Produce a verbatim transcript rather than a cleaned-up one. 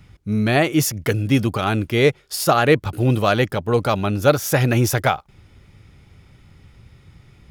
میں اس گندی دکان کے سارے پھپھوند والے کپڑوں کا منظر سہہ نہیں سکا۔